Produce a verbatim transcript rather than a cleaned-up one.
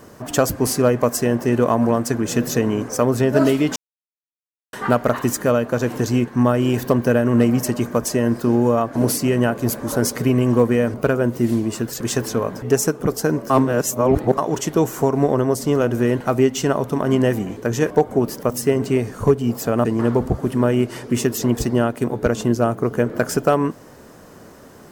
Včas posílají pacienty do ambulance k vyšetření. Samozřejmě ten největší na praktické lékaře, kteří mají v tom terénu nejvíce těch pacientů a musí je nějakým způsobem screeningově preventivní vyšetř, vyšetřovat. deset procent A M S má určitou formu onemocnění ledvin a většina o tom ani neví. Takže pokud pacienti chodí třeba na nebo pokud mají vyšetření před nějakým operačním zákrokem, tak se tam